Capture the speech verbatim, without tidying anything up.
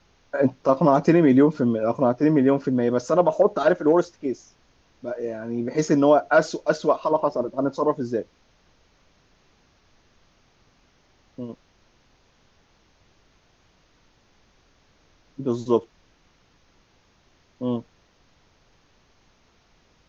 انت اقنعتني مليون في المية، اقنعتني مليون في المية، بس انا بحط عارف الورست كيس يعني، بحيث ان هو اسوء اسوء حالة حصلت هنتصرف ازاي. مم. بالظبط. مم.